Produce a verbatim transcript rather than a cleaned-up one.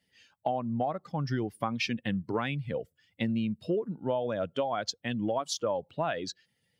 on mitochondrial function and brain health and the important role our diet and lifestyle plays